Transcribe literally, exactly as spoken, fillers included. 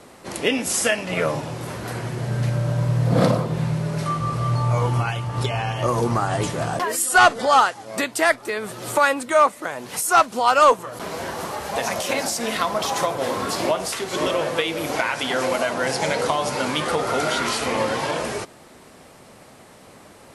Incendio! Oh my god. Oh my god. Subplot! Detective finds girlfriend. Subplot over. I can't see how much trouble this one stupid little baby babby or whatever is gonna cause in the Mikokoshi store.